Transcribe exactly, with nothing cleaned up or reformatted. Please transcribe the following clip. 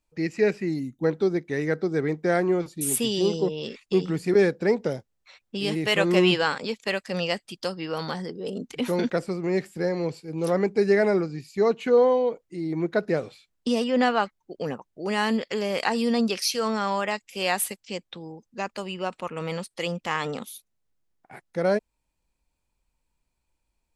noticias y cuentos de que hay gatos de veinte años y veinticinco, Sí, y, inclusive de treinta. y yo Y espero que son, vivan, yo espero que mis gatitos vivan más de veinte. son casos muy extremos. Eh, Normalmente llegan a los dieciocho y muy cateados. Y hay una vacu- una vacuna, le- hay una inyección ahora que hace que tu gato viva por lo menos treinta años. Ah, caray.